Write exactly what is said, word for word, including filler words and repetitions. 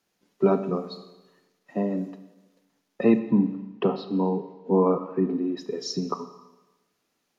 bloodlust, and Apen Dosmo were released as singles.